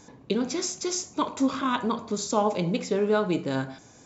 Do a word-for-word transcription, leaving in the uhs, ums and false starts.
you know just just not too hard not too soft and mix very well with the